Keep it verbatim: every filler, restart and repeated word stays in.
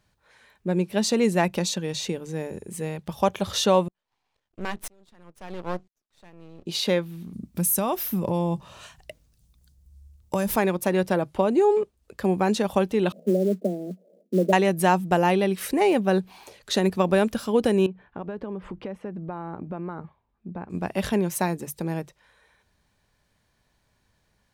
במקרה שלי זה הקשר ישיר, זה, זה פחות לחשוב מה הציון שאני רוצה לראות כשאני יישב בסוף, או, או איפה אני רוצה להיות על הפודיום. כמובן שיכולתי לחלום את המדליית זהב בלילה לפני, אבל כשאני כבר ביום תחרות, אני הרבה יותר מפוקסת במה, באיך אני עושה את זה. זאת אומרת,